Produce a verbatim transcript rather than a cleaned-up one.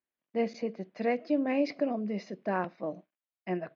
Der sitte trettjin minsken om dizze tafel en der